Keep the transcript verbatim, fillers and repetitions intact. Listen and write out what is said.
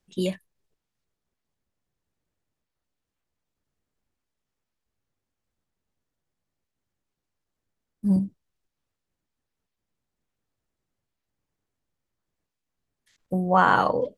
Guía. Mm. Wow.